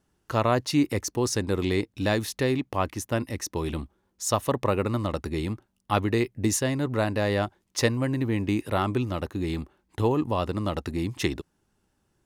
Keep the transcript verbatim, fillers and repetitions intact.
Karachi expo സെന്ററിലെ lifestyle Pakistan എക്സ്പോയിലും Zafar പ്രകടനം നടത്തുകയും അവിടെ ഡിസൈനർ ബ്രാൻഡായ ചെൻ വണ്ണിന് വേണ്ടി റാംപിൽ നടക്കുകയും ഢോൽ വാദനം നടത്തുകയും ചെയ്തു.